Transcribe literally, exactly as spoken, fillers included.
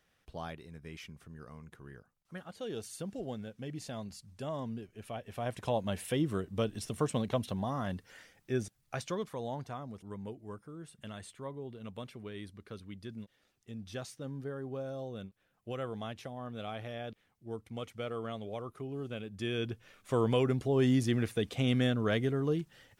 applied innovation from your own career? I mean, I'll tell you a simple one that maybe sounds dumb if I if I have to call it my favorite, but it's the first one that comes to mind, is I struggled for a long time with remote workers, and I struggled in a bunch of ways because we didn't ingest them very well, and whatever my charm that I had worked much better around the water cooler than it did for remote employees, even if they came in regularly.